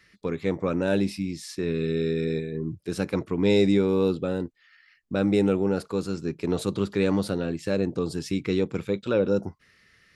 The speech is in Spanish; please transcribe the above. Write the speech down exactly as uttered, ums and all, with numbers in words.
por ejemplo, análisis, eh, te sacan promedios, van, van viendo algunas cosas de que nosotros queríamos analizar, entonces sí, cayó perfecto, la verdad.